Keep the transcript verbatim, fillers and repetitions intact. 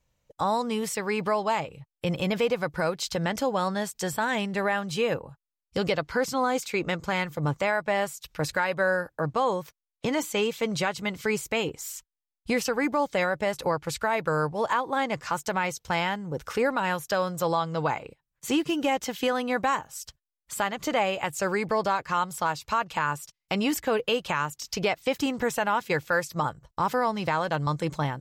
All new Cerebral Way, an innovative approach to mental wellness designed around you. You'll get a personalized treatment plan from a therapist, prescriber, or both in a safe and judgment-free space. Your Cerebral therapist or prescriber will outline a customized plan with clear milestones along the way, so you can get to feeling your best. Sign up today at Cerebral.com slash podcast and use code ACAST to get fifteen percent off your first month. Offer only valid on monthly plans.